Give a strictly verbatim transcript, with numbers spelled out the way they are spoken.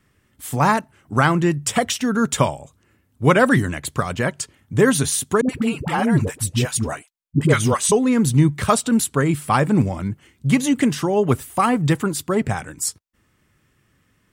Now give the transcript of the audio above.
Flat, rounded, textured, or tall. Whatever your next project, there's a spray paint pattern that's just right. Because Rust-Oleum's new Custom Spray five in one gives you control with five different spray patterns.